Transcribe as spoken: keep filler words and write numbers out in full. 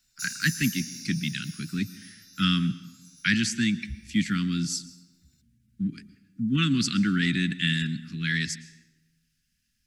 I think it could be done quickly. Um, I just think Futurama's one of the most underrated and hilarious